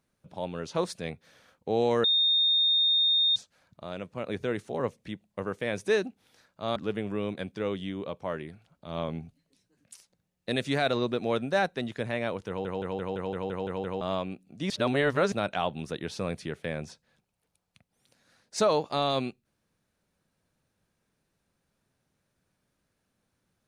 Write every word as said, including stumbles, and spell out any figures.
Palmer is hosting, or uh, and apparently thirty-four of, peop- of her fans did, uh, living room and throw you a party. Um, and if you had a little bit more than that, then you could hang out with their whole, whole, whole, whole, whole, whole, whole, whole, whole. Um, these are not albums that you're selling to your fans. So, um,